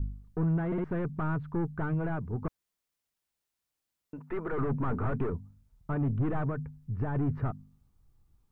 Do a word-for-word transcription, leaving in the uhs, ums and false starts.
उन्नाइस सय पाँच को कांगडा भूकम्प तीव्र रूपमा घट्यो अनि गिरावट जारी छ।